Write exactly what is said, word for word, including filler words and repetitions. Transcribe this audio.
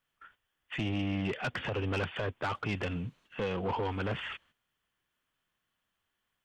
في أكثر الملفات تعقيدا وهو ملف